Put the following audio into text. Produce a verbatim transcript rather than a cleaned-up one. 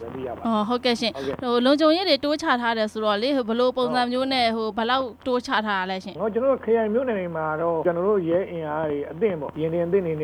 哦，好嘅先。ဟိုလုံခြုံရေးတွေတိုးချထားတယ်ဆိုတော့လေဘလို့ပုံစံမျိုးနဲ့ဟိုဘလောက်တိုးချထားလဲရှင်။ဟောကျွန်တော်ခရိုင်မျိုးနယ်တွေမှာတော့ကျွန်တော်တို့ရဲအင်အားတွေအသင့်ပေါ့ရင်တင်အသင့်နေ